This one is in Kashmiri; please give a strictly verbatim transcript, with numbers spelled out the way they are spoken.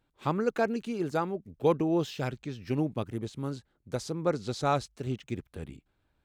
حملہٕ کرنٕکہِ الزامُک گۄڈ اوس شہرٕ کِس جنوب مغربس منٛز دسمبر زٕساس ترٛےٚ ہٕچ گِرِفتٲری۔